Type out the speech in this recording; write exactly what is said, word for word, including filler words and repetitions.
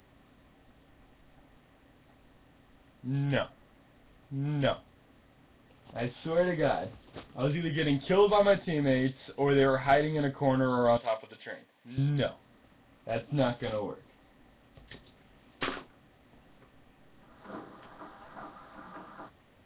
No. No. I swear to God, I was either getting killed by my teammates or they were hiding in a corner or on top of the train. No. That's not going to work.